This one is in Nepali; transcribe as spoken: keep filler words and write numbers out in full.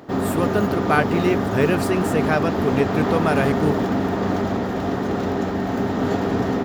स्वतन्त्र पार्टीले भैरवसिंह शेखावतको नेतृत्वमा रहेको